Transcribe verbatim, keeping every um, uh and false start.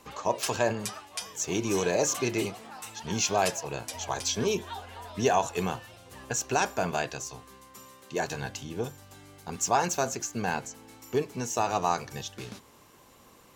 Kopfrennen, C D U oder S P D, Schneeschweiz oder Schweiz-Schnee, wie auch immer. Es bleibt beim Weiter so. Die Alternative? Am zweiundzwanzigsten März Bündnis Sarah Wagenknecht wählen.